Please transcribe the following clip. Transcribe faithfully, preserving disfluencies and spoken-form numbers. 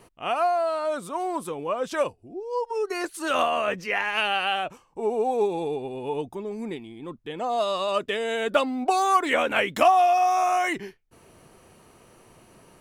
ああ、そうさん、わしゃホームレス王じゃ。おお、この船に乗ってな、てダンボールやないかーい。